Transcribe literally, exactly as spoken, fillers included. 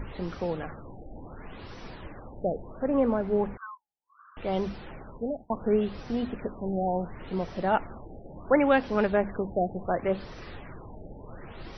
corner. So, putting in my water, again, you're not hoppy, you need to put some roll to mop it up. When you're working on a vertical surface like this,